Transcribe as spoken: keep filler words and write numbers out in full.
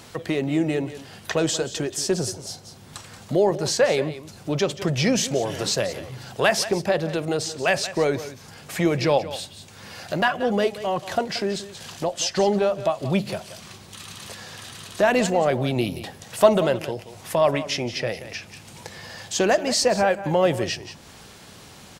European Union closer to its citizens. More of the same will just produce more of the same. Less competitiveness, less growth, fewer jobs. And that will make our countries not stronger but weaker. That is why we need fundamental, far-reaching change. So let me set out my vision.